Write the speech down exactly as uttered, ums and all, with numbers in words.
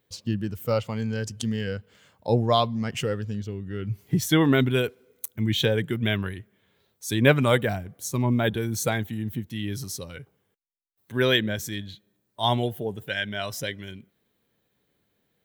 You'd be the first one in there to give me a old rub and make sure everything's all good. He still remembered it, and we shared a good memory. So you never know, Gabe. Someone may do the same for you in fifty years or so. Brilliant message. I'm all for the fan mail segment.